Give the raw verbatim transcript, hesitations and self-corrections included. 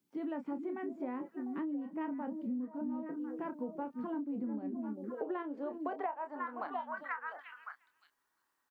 जेब्ला सासे मानसिया आंनि कार पार्किं मोखाङाव कारखौ पार्क खालामफैदोंमोन अब्ला आं जोबोद रागा जोंदोंमोन।